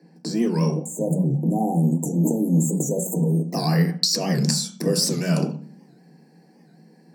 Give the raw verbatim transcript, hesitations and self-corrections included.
zero seven nine contained successfully by Science Personnel.